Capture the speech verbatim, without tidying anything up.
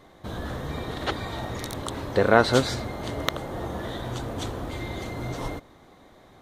Terrazas.